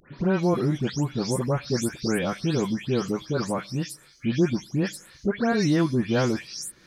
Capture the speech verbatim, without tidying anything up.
Trevor începu să vorbească despre acele obiceiuri de observație și deducție pe care eu deja le